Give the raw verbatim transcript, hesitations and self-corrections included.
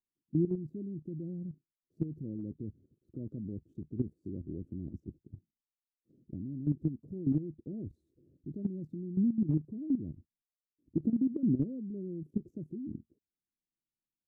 Vi ryms väl inte där, säger trollet och skakar bort sitt rufsiga hår från ansiktet. Jag menar inte en koja åt oss, utan mer som en minikoja. Du kan bygga möbler och fixa fint.